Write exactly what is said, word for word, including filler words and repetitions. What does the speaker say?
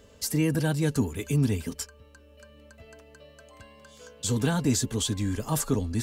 Streer de radiatoren inregelt. Zodra deze procedure afgerond is,